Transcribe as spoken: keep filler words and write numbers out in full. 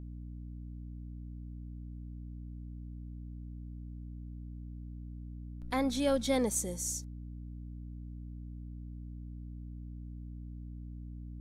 Angiogenesis.